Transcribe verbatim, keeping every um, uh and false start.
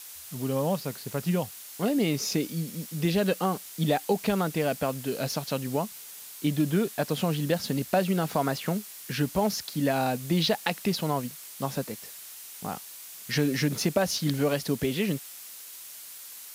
Au bout d'un moment, c'est c'est fatigant. Ouais, mais c'est il, il, déjà de un, il a aucun intérêt à perdre de, à sortir du bois. Et de deux, attention Gilbert, ce n'est pas une information. Je pense qu'il a déjà acté son envie dans sa tête. Voilà. Je, je ne sais pas s'il veut rester au P S G. Je ne